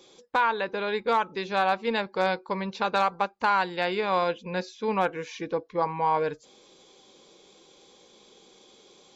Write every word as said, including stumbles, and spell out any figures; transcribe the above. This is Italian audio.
Spalle, te lo ricordi? Cioè, alla fine è co- è cominciata la battaglia. Io, nessuno è riuscito più a muoversi.